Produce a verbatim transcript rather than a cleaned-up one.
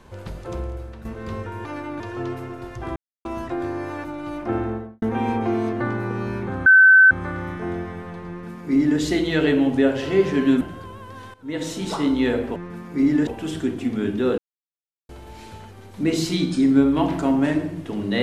Oui, le Seigneur est mon berger, je ne... Merci Seigneur pour, oui, le... pour tout ce que tu me donnes. Mais si, il me manque quand même ton aide.